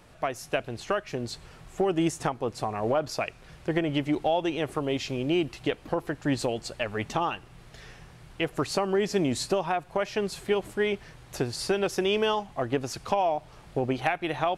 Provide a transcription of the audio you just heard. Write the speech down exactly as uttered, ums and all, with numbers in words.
step-by-step instructions for these templates on our website. They're going to give you all the information you need to get perfect results every time. If for some reason you still have questions, feel free to send us an email or give us a call. We'll be happy to help.